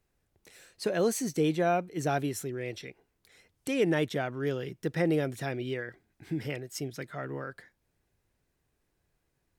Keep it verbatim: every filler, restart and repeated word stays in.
So Ellis's day job is obviously ranching. Day and night job, really, depending on the time of year. Man, it seems like hard work.